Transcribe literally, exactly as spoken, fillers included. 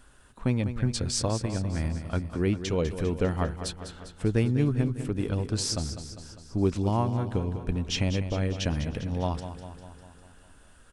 Queen and princess saw the young man, a great joy filled their hearts, for they knew him for the eldest son, who had long ago been enchanted by a giant and lost.